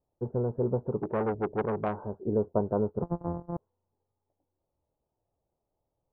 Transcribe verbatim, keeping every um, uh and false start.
Son las selvas tropicales de tierras bajas y los pantanos tropicales.